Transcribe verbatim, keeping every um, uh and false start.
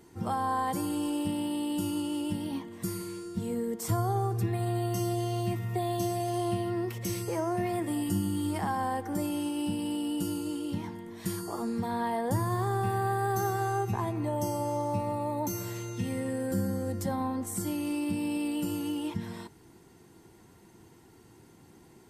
Buddy, you told me you think you're really ugly. Well, my love, I know you don't see.